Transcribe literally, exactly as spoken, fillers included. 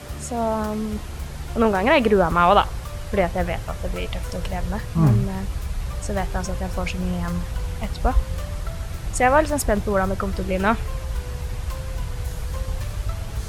Så um, og noen ganger jeg gruer meg også da, fordi at jeg vet at det blir tøft og krevende, mm. men uh, så vet jeg altså at jeg får så mye igjen etterpå. Så jeg var liksom spent på hvordan det kom til å bli nå.